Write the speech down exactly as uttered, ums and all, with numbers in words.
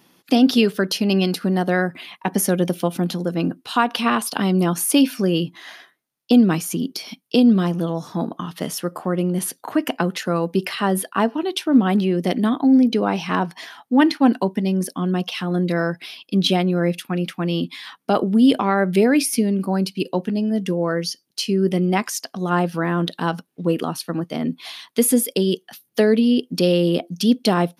Thank you for tuning into another episode of the Full Frontal Living podcast. I am now safely in my seat, in my little home office, recording this quick outro because I wanted to remind you that not only do I have one-to-one openings on my calendar in January of twenty twenty, but we are very soon going to be opening the doors to the next live round of Weight Loss from Within. This is a thirty-day deep dive